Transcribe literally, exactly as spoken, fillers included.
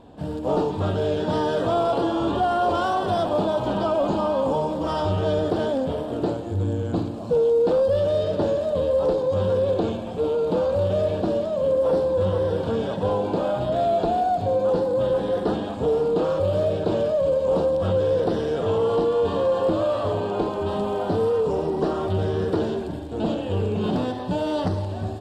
Oh, my baby, I love you, girl, I'll never let you go. So, oh, my baby, I love you there. Oh, my baby, oh, my baby, oh, my baby, oh, my baby, oh, my baby, oh, my baby, oh, my baby.